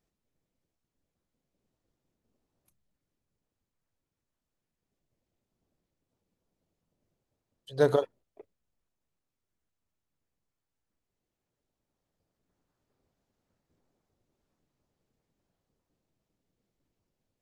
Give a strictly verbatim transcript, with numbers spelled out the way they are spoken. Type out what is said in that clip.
Je suis d'accord.